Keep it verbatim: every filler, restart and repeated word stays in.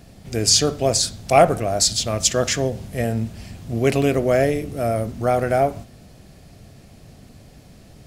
the surplus fiberglass, it's not structural, and whittle it away, uh, route it out.